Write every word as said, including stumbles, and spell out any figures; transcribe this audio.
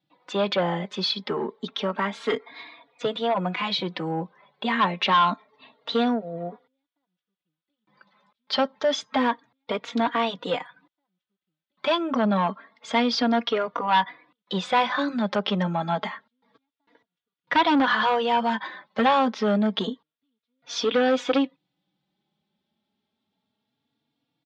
接着继续读 E Q 八四， 今天我们开始读第二章天无。ちょっとした別のアイデア。天語の最初の記憶はいっさいはんの時のものだ。彼の母親はブラウスを脱ぎ、白いスリッ